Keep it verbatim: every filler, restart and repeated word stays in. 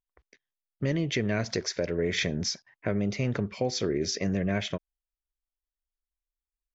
Many gymnastics federations have maintained compulsories in their national